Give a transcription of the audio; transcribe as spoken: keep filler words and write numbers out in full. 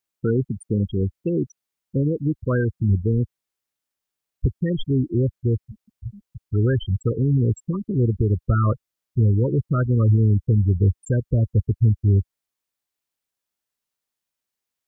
very substantial estates, and it requires some advance, potentially, if this fruition. So, Amy, let's talk a little bit about, you know, what we're talking about here in terms of the setback that potentially